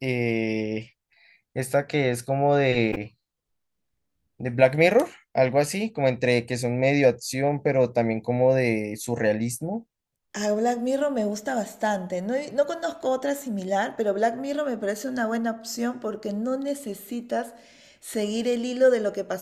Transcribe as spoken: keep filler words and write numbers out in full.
eh, esta que es como de, de Black Mirror, algo así, como entre que son medio acción, pero también como de surrealismo. Ah, Black Mirror me gusta bastante. No, he- no conozco otra similar, pero Black Mirror me parece una buena opción porque no necesitas seguir el hilo de lo que pasó